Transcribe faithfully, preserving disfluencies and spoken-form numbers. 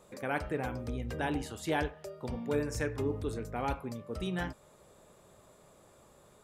de carácter ambiental y social, como pueden ser productos del tabaco y nicotina,